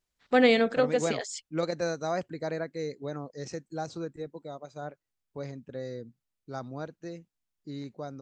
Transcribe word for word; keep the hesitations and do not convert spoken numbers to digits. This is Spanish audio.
Bueno, yo no Pero creo mi- que sea bueno, así. lo que te trataba de explicar era que, bueno, ese lazo de tiempo que va a pasar, pues entre la muerte y cuando